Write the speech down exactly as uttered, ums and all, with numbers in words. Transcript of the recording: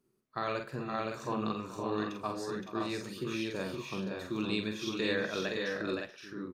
Arlachan arlachan an bhórn as an bríomh chiiste chun túlíomh stéir a leictrú.